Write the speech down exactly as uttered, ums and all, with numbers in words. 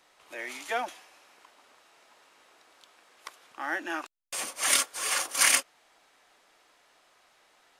there you go. Alright, now